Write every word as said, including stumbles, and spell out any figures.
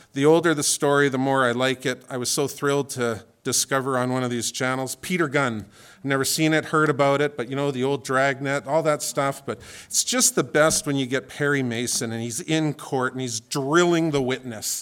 The older the story, the more I like it. I was so thrilled to discover on one of these channels. Peter Gunn. I've never seen it, heard about it, but you know, the old Dragnet, all that stuff. But it's just the best when you get Perry Mason and he's in court and he's drilling the witness.